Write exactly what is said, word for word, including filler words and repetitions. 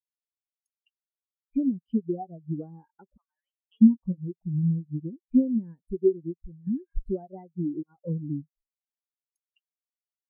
Hena kiugo rangi wa aquamarine na kona ikũmi na igĩrĩ. Hena tũgĩrĩrĩ tũna twa rangi wa olive.